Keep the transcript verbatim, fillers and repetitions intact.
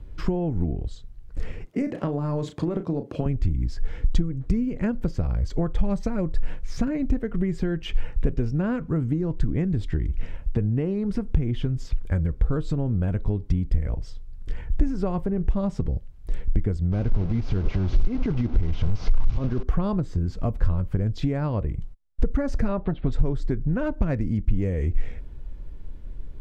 control rules. It allows political appointees to de-emphasize or toss out scientific research that does not reveal to industry the names of patients and their personal medical details. This is often impossible because medical researchers interview patients under promises of confidentiality. The press conference was hosted not by the E P A,